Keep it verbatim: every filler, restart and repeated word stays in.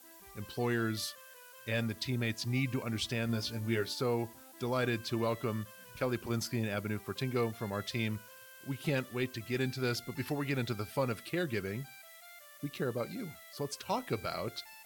employers and the teammates need to understand this. And we are so delighted to welcome Kelly Polinsky and Abhinu Fortingo from our team. We can't wait to get into this. But before we get into the fun of caregiving, we care about you. So let's talk about